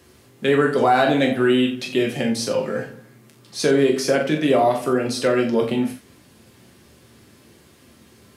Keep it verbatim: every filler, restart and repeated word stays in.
They were glad and agreed to give him silver. So he accepted the offer and started looking